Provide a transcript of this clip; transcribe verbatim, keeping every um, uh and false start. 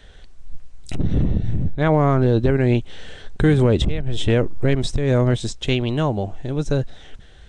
Now on the W W E Cruiserweight Championship, Rey Mysterio versus Jamie Noble. It was a